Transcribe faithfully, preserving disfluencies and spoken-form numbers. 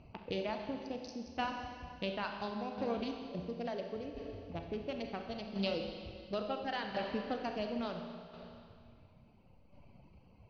eraso sexista eta homofoborik ez dutela lekurik Gasteizen ez aurten ez inoiz. Gorka Otzaran, Francisco Elkake, egunon.